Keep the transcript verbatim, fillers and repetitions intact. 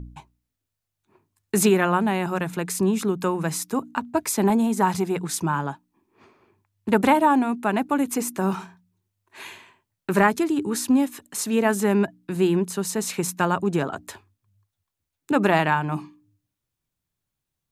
Zírala na jeho reflexní žlutou vestu a pak se na něj zářivě usmála. Dobré ráno, pane policisto. Vrátil jí úsměv s výrazem vím, co se schystala udělat. Dobré ráno.